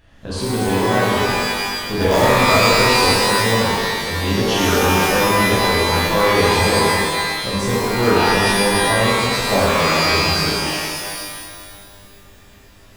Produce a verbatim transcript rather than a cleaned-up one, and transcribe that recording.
As soon as they arrived, for they all went out of their courts and mourned, and made a cheer and started victory from far away to go, and sent the word once more flying and flying around the church.